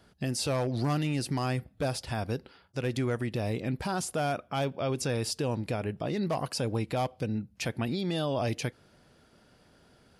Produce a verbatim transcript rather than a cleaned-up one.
And so running is my best habit that I do every day. And past that, I, I would say I still am guided by inbox. I wake up and check my email. I check